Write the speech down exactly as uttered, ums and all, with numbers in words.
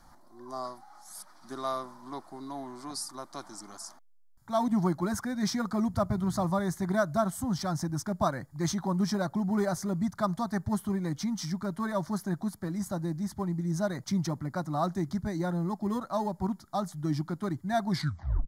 La, de la locul nou jos la toate zgroase. Claudiu Voiculescu crede și el că lupta pentru salvare este grea, dar sunt șanse de scăpare. Deși conducerea clubului a slăbit cam toate posturile, cinci jucători au fost trecuți pe lista de disponibilizare. Cinci au plecat la alte echipe, iar în locul lor au apărut alți doi jucători, Neagu și